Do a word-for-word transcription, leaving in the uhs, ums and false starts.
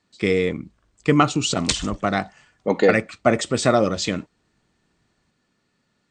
que, que más usamos, ¿no? Para, okay. para, para expresar adoración.